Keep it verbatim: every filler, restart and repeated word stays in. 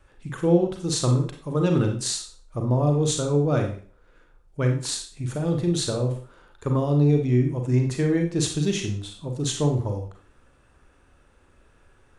He crawled to the summit of an eminence a mile or so away, whence he found himself commanding a view of the interior dispositions of the stronghold.